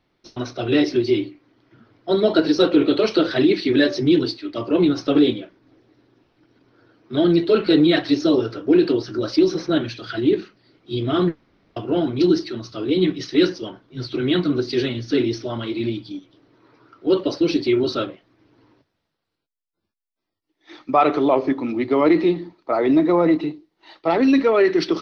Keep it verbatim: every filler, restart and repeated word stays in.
наставлять людей. Он мог отрицать только то, что халиф является милостью, добром и наставлением. Но он не только не отрицал это, более того, согласился с нами, что халиф и имам добром, милостью, наставлением и средством, инструментом достижения цели ислама и религии. Вот послушайте его сами. Барак Аллаху фикум, вы говорите, правильно говорите. Правильно говорите, что